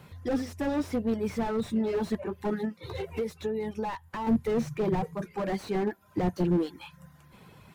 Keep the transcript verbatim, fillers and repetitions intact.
Los estados civilizados unidos se proponen destruirla antes que la corporación la termine.